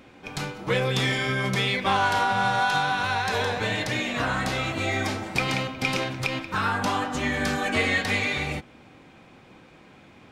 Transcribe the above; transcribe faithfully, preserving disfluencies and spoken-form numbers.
Will you be mine? Oh, baby, I need you. I want you near me.